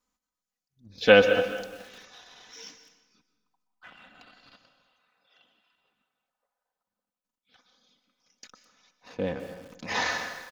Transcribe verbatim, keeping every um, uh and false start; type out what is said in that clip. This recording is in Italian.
Certo. Sì.